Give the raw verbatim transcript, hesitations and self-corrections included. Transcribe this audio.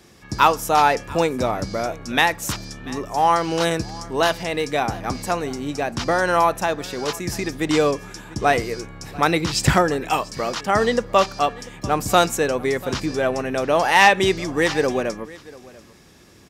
outside point guard, bro. Max arm length, left-handed guy. I'm telling you, he got burning all type of shit. Once you see the video, like, my nigga just turning up, bro. Turning the fuck up. And I'm Sunset over here for the people that want to know. Don't add me if you rivet or whatever.